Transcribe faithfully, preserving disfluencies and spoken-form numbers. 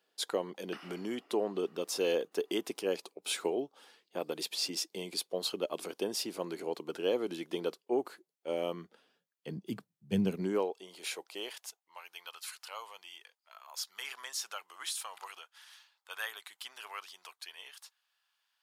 kwam en het menu toonde dat zij te eten krijgt op school, ja, dat is precies één gesponsorde advertentie van de grote bedrijven. Dus ik denk dat ook, um, en ik ben er nu al in gechoqueerd, maar ik denk dat het vertrouwen van die, als meer mensen daar bewust van worden, dat eigenlijk je kinderen worden geïndoctrineerd,